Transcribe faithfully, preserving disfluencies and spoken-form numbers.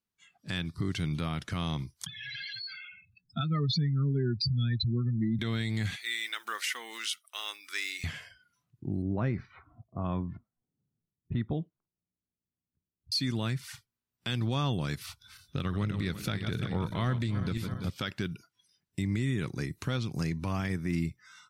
and Putin dot com. As I was saying earlier tonight, we're going to be doing a number of shows on the life of people, sea life, and wildlife that are going to be affected or are being affected immediately, presently, by the